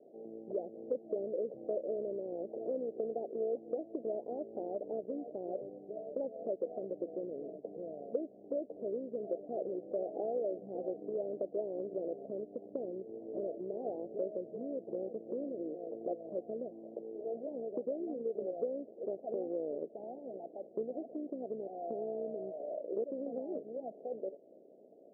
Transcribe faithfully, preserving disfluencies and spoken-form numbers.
Yes, this one is for animals. Anything that works just as well outside as inside. Let's take it from the beginning. This big Parisian department store always has its ear on the ground when it comes to trends, and it now offers a huge range of greenery. Let's take a look. Today we live in a very stressful world. We never seem to have enough time, and what do we want?